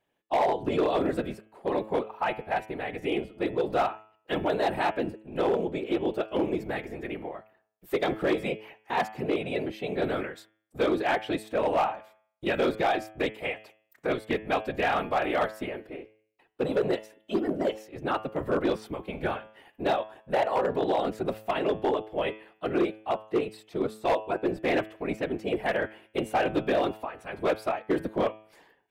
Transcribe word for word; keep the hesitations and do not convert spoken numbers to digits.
All legal owners of these quote-unquote high-capacity magazines, they will die. And when that happens, no one will be able to own these magazines anymore. You think I'm crazy? Ask Canadian machine gun owners. Those actually still alive. Yeah, those guys, they can't. Those get melted down by the R C M P. But even this, even this is not the proverbial smoking gun. No, that honor belongs to the final bullet point under the Updates to Assault Weapons Ban of twenty seventeen header inside of the bill on Feinstein's website. Here's the quote.